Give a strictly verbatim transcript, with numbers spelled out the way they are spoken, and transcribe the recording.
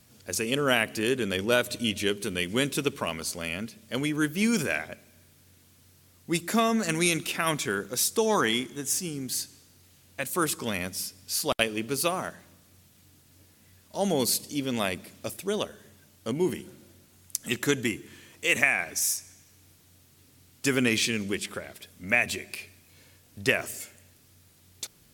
as they interacted and they left Egypt and they went to the promised land, and we review that, we come and we encounter a story that seems, at first glance, slightly bizarre. Almost even like a thriller, a movie. It could be. It has divination and witchcraft, magic, death,